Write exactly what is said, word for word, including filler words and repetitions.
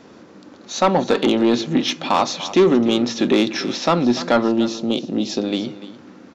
Some of the areas reached past still remains today through some discoveries made recently.